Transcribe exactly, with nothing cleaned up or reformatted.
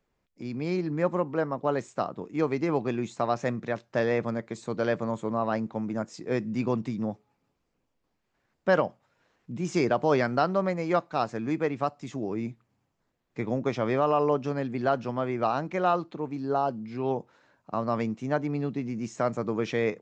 I miei- il mio problema qual è stato? Io vedevo che lui stava sempre al telefono e che il suo telefono suonava in combinazione, di continuo. Però di sera poi andandomene io a casa e lui per i fatti suoi, che comunque aveva l'alloggio nel villaggio, ma aveva anche l'altro villaggio a una ventina di minuti di distanza dove c'è